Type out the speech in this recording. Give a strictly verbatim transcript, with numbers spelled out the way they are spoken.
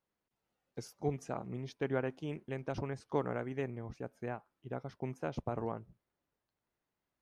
Hezkuntza Ministerioarekin lehentasunezko norabidea negoziatzea, irakaskuntza esparruan.